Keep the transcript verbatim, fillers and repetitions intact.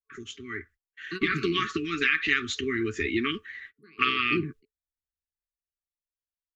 Full story. Okay. You have to watch the ones that actually have a story with it, you know? Right. Um,